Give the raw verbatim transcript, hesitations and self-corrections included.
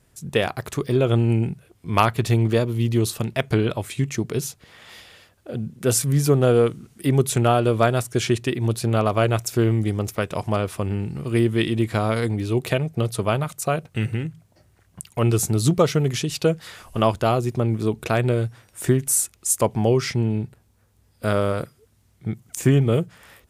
der aktuelleren Marketing-Werbevideos von Apple auf YouTube ist. Das ist wie so eine emotionale Weihnachtsgeschichte, emotionaler Weihnachtsfilm, wie man es vielleicht auch mal von Rewe, Edeka irgendwie so kennt, ne, zur Weihnachtszeit. Mhm. Und das ist eine super schöne Geschichte. Und auch da sieht man so kleine Filz-Stop-Motion äh, Filme,